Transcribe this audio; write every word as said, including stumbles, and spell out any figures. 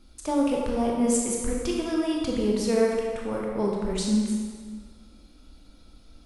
Delicate politeness is particularly to be observed toward old persons.